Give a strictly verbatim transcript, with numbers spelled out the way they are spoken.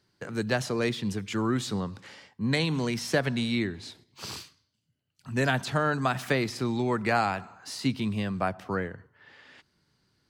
of the desolations of Jerusalem, namely seventy years. Then I turned my face to the Lord God, seeking him by prayer.